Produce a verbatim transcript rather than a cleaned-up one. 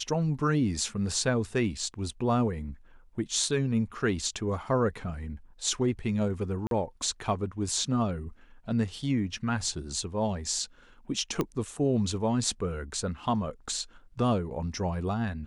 strong breeze from the southeast was blowing, which soon increased to a hurricane, sweeping over the rocks covered with snow and the huge masses of ice, which took the forms of icebergs and hummocks, though on dry land.